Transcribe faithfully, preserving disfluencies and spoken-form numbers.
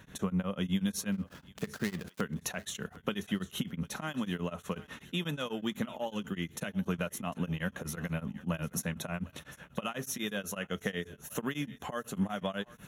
to a, no, a unison to create a certain texture. But if you were keeping time with your left foot, even though we can all agree technically that's not linear because they're going to land at the same time, but I see it as like, okay, three parts of my body